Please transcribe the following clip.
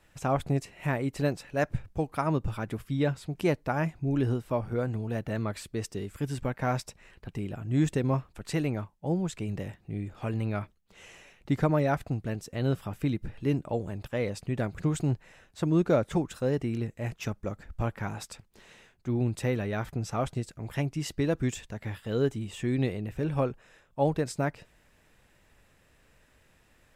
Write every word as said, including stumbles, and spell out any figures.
afsnit her i Talent Lab, programmet på Radio fire, som giver dig mulighed for at høre nogle af Danmarks bedste fritidspodcast, der deler nye stemmer, fortællinger og måske endda nye holdninger. De kommer i aften blandt andet fra Philip Lind og Andreas Nydam Knudsen, som udgør to tredjedele af Jobblock podcast. Duoen taler i aftens afsnit omkring de spillerbyt, der kan redde de søgende N F L-hold, og den snak